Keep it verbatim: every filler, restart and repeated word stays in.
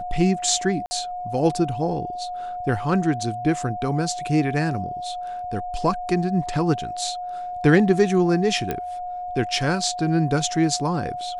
Paved streets, vaulted halls, their hundreds of different domesticated animals, their pluck and intelligence, their individual initiative, their chaste and industrious lives,